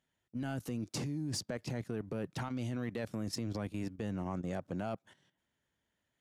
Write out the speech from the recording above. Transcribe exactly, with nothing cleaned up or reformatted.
nothing too spectacular, but Tommy Henry definitely seems like he's been on the up and up.